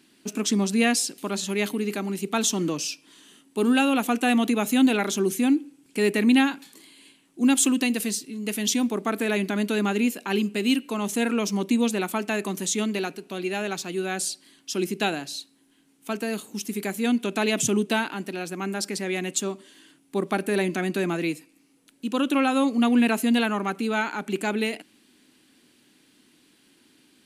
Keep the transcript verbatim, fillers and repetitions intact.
los próximos días por la Asesoría Jurídica Municipal son dos. Por un lado, la falta de motivación de la resolución, que determina una absoluta indefensión por parte del Ayuntamiento de Madrid al impedir conocer los motivos de la falta de concesión de la totalidad de las ayudas solicitadas. Falta de justificación total y absoluta ante las demandas que se habían hecho por parte del Ayuntamiento de Madrid. Y, por otro lado, una vulneración de la normativa aplicable